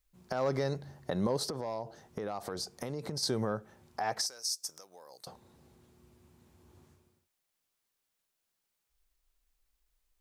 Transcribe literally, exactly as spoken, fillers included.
elegant, and most of all, it offers any consumer access to the world.